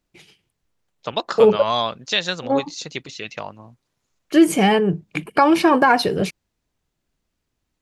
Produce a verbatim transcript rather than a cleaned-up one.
怎么可我能？你健身怎么会身体不协调呢？之前刚上大学的时